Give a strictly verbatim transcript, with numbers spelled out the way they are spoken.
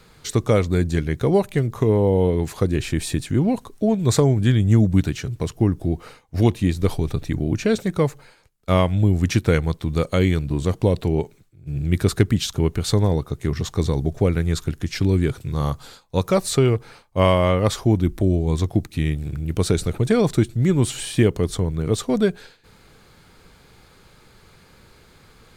что каждый отдельный коворкинг, входящий в сеть WeWork, он на самом деле не убыточен, поскольку вот есть доход от его участников, а мы вычитаем оттуда аренду, зарплату микроскопического персонала, как я уже сказал, буквально несколько человек на локацию, а расходы по закупке непосредственных материалов, то есть минус все операционные расходы.